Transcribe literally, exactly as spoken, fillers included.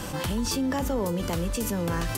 返信画像を見たネチズンは